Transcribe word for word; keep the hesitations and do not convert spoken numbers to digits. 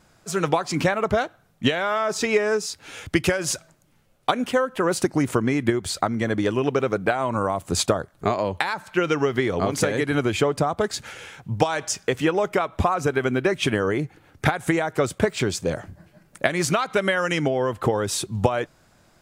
President of Boxing Canada, Pat? Yes, he is. Because uncharacteristically for me, Dupes, I'm going to be a little bit of a downer off the start. Uh-oh. After the reveal, okay. Once I get into the show topics. But if you look up positive in the dictionary, Pat Fiacco's picture's there. And he's not the mayor anymore, of course, but